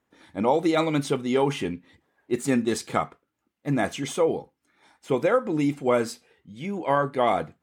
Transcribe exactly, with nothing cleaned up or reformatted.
and all the elements of the ocean, it's in this cup, and that's your soul. So their belief was, you are God.